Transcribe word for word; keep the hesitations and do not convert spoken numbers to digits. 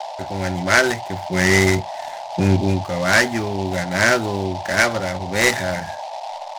con animales, que fue un, un caballo, ganado, cabras, ovejas,